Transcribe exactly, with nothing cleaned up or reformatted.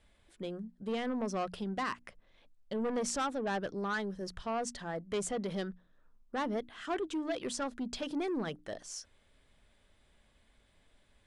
evening, the animals all came back, and when they saw the rabbit lying with his paws tied, they said to him, "Rabbit, how did you let yourself be taken in like this?"